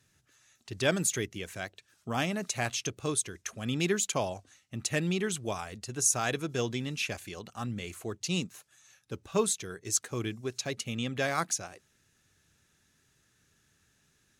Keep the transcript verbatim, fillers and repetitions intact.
To demonstrate the effect, Ryan attached a poster twenty meters tall and ten meters wide to the side of a building in Sheffield on May fourteenth. The poster is coated with titanium dioxide.